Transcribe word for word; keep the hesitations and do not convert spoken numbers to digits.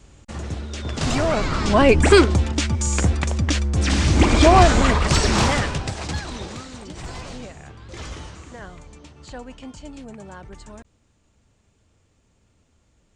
You're quite... You're like a snap. Disappear. Now, shall we continue in the laboratory?